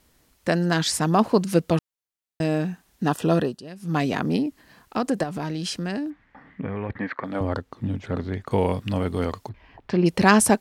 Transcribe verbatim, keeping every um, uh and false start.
Ten nasz samochód wypożyczony na Florydzie, w Miami, oddawaliśmy lotnisko Newark, New Jersey, koło Nowego Jorku. Czyli trasa,